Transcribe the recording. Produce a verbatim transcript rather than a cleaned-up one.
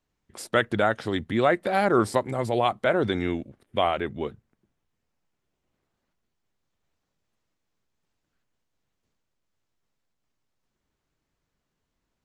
expect it to actually be like that, or something that was a lot better than you thought it would?